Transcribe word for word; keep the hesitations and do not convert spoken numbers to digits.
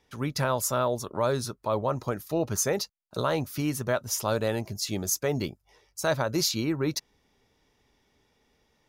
Retail sales rose by one point four percent, allaying fears about the slowdown in consumer spending. So far this year, retail